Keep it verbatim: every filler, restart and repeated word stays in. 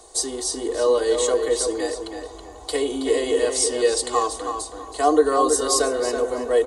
C C L A showcasing at K E A F C S conference. Calendar Girls this Saturday, November eighth.